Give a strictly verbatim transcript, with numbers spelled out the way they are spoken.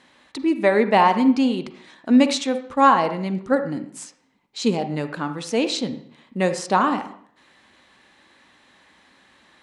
To be very bad indeed, a mixture of pride and impertinence. She had no conversation, no style.